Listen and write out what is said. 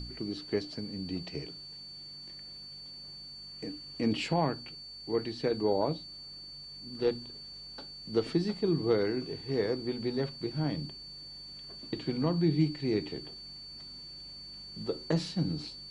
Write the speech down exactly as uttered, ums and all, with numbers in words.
to this question in detail. In, in short, what he said was that the physical world here will be left behind. It will not be recreated. The essence